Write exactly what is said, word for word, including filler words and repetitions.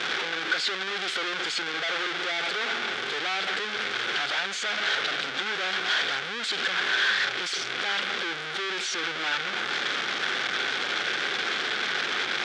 Educación muy diferente, sin embargo, el teatro, el arte, la danza, la pintura, la música, es parte del ser humano.